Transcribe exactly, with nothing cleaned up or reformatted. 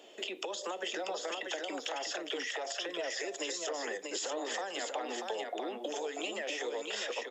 Wielki Post ma być dla nas właśnie takim czasem doświadczenia z jednej strony zaufania Panu Bogu, uwolnienia się od